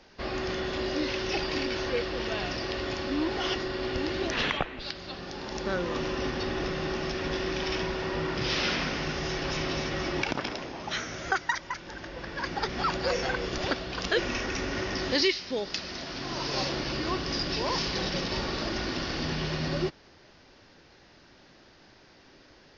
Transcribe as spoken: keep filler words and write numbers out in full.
Very well. There's his foot. What?